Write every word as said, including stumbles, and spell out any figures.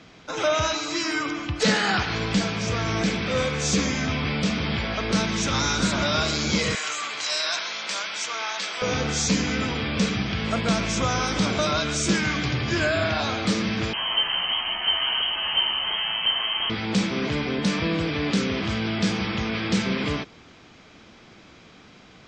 I'm not trying to hurt you, yeah.